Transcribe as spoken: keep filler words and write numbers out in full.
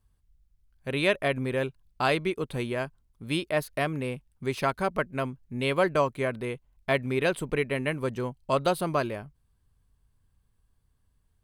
Rear admiral I B Uthaiah, we S M ਨੇ Visakhapatnam naval dockyard ਦੇ admiral superintendent ਵਜੋਂ ਅਹੁਦਾ ਸੰਭਾਲਿਆ।